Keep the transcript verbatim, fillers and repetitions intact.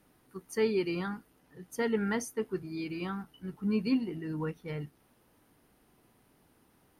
d tayri, d talemmast akked yiri, nekkni d ilel d wakal.